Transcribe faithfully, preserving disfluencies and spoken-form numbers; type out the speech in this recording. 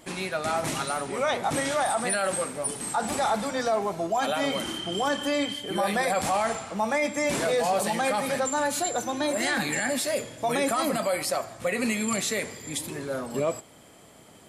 You need a lot of, a lot of work. You're right. I mean, you're right. I mean, need a lot of work, bro. I do. I do need a lot of work. But one a thing, but one thing, is my main. You have heart. My main thing is, my main thing is I'm not in shape. That's my main thing. Yeah, you're not in shape. But you're confident about yourself. But even if you were in shape, you still need a lot of work. Yep.